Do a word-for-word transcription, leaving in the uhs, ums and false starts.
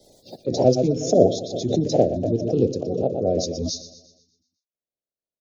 It has been forced to contend with political uprisings.